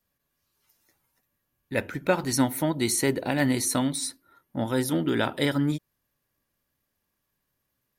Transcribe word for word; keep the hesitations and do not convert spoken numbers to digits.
La plupart des enfants décèdent à la naissance en raison de la hernie discale.